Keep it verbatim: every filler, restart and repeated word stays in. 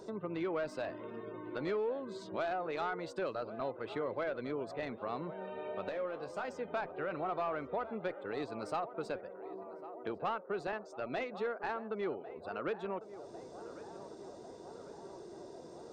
from the U S A. The mules, well, the Army still doesn't know for sure where the mules came from, but they were a decisive factor in one of our important victories in the South Pacific. DuPont presents The Major and the Mules, an original...